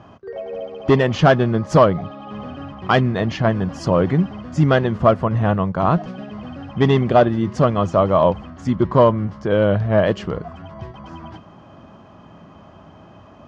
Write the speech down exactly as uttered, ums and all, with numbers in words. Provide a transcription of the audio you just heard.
Den entscheidenden Zeugen. Einen entscheidenden Zeugen? Sie meinen im Fall von Herrn Ongard? Wir nehmen gerade die Zeugenaussage auf. Sie bekommt, äh, Herr Edgeworth.